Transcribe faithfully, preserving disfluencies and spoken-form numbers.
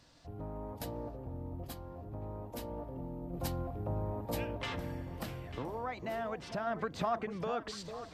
Right now, it's time for Talking Books.